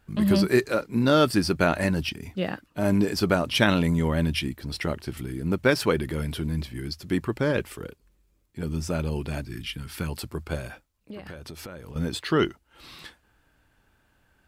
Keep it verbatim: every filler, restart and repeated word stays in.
Because mm-hmm. it, uh, nerves is about energy. Yeah. And it's about channeling your energy constructively. And the best way to go into an interview is to be prepared for it. You know, there's that old adage, you know, fail to prepare, yeah. prepare to fail. And it's true.